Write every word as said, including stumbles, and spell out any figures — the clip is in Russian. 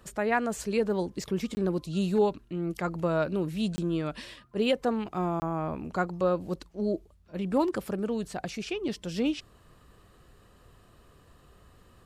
постоянно следовал исключительно вот ее, как бы, ну, видению. При этом, как бы, вот у ребенка формируется ощущение, что женщина